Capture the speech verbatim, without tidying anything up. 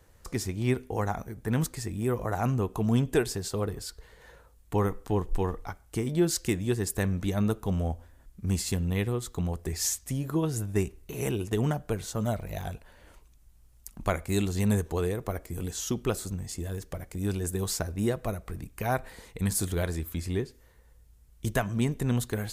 que seguir orando, tenemos que seguir orando como intercesores por, por, por aquellos que Dios está enviando como misioneros, como testigos de Él, de una persona real, para que Dios los llene de poder, para que Dios les supla sus necesidades, para que Dios les dé osadía para predicar en estos lugares difíciles. Y también tenemos que orar,